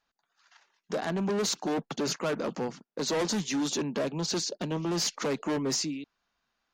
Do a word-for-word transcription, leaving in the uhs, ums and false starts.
The anomalous scope described above is also used in diagnosing anomalous trichromacy.